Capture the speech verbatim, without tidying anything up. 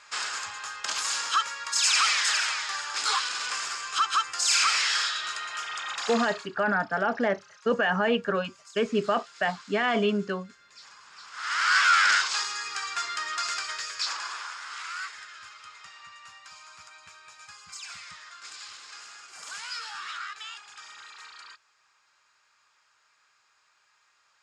Kohati kanada laglet, hõbehaigruid, vesipappe, jäälindu.